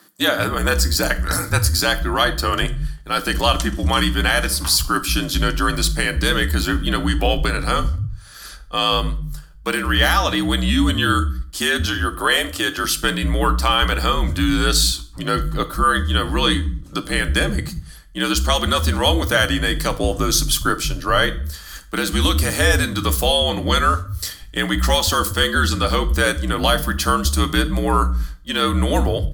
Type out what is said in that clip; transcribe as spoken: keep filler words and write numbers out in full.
Yeah, I mean, that's exactly that's exactly right, Tony. And I think a lot of people might even added some subscriptions, you know, during this pandemic because, you know, we've all been at home. Um, but in reality, when you and your kids or your grandkids are spending more time at home due to this, you know, occurring, you know, really the pandemic, you know, there's probably nothing wrong with adding a couple of those subscriptions, right? But as we look ahead into the fall and winter, and we cross our fingers in the hope that, you know, life returns to a bit more, you know, normal,